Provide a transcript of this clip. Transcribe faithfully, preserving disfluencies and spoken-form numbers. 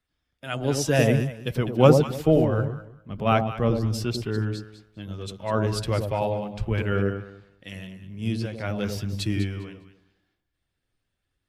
And I will say, if it wasn't for my black brothers and sisters, you know, those artists who I follow on Twitter and music I listen to, and